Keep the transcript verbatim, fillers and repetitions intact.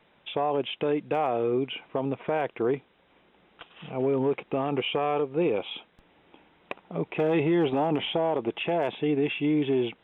solid-state diodes from the factory. Now we'll look at the underside of this. Okay, here's the underside of the chassis. This uses